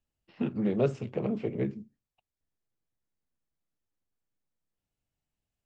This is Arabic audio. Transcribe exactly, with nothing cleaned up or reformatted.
بيمثل كمان في الفيديو.